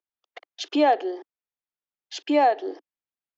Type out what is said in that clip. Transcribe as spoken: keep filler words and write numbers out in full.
Spierdl, Spierdl.